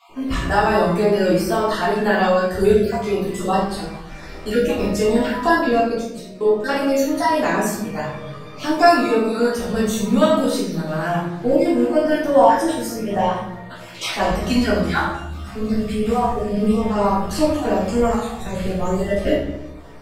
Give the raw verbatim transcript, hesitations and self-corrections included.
바다와 연결되어 있어 다른 나라와 교육하기에도 좋았죠. 이렇게 백제는 한강 유역의 주축도 파리는 상당히 나았습니다. 한강 유역은 정말 중요한 곳이구나. 오늘 물건들도 아주 좋습니다. 자, 느낀 점은요? 돈은 필요하고 공부가 투어가 얕으나 가게 많이 했대.